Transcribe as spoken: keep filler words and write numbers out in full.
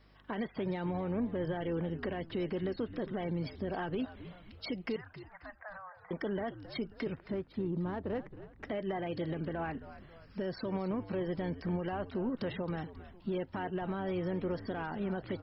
አነስተኛ መሆኑን በዛሬው ንግግራቸው የገለጹት ጠቅላይ ሚኒስትር አብይ ችግር እንቅላት ችግር ፈቺ ማድረግ ቀላል አይደለም ብለዋል። በሰሞኑ ፕሬዝዳንት ሙላቱ ተሾመ የፓርላማ የዘንድሮ ስራ የመክፈቻ